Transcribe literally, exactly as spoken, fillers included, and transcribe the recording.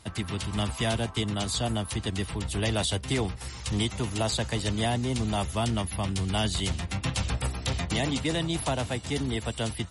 Ty voadona amin'ny fiara teny Nansana fito ambin'ny folo jolay lasa teo. Ny tovolahy Kaizaniany no navanona amin'ny famonoana azy. Ny any ivelany farafakely ny efatra